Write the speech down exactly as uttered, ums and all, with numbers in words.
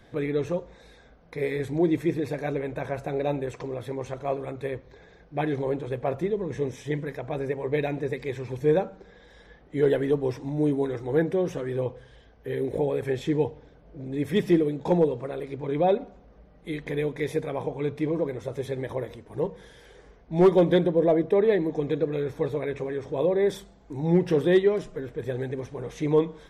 Peligroso, que es muy difícil sacarle ventajas tan grandes como las hemos sacado durante varios momentos de partido, porque son siempre capaces de volver antes de que eso suceda. Y hoy ha habido pues muy buenos momentos, ha habido eh, un juego defensivo difícil o incómodo para el equipo rival, y creo que ese trabajo colectivo es lo que nos hace ser mejor equipo, ¿no? Muy contento por la victoria y muy contento por el esfuerzo que han hecho varios jugadores, muchos de ellos, pero especialmente pues bueno, Simon,